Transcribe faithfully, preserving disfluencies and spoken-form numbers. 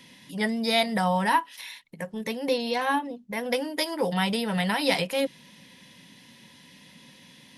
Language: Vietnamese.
nhân gian đồ đó. Thì tao cũng tính đi á, đang tính tính rủ mày đi mà mày nói vậy cái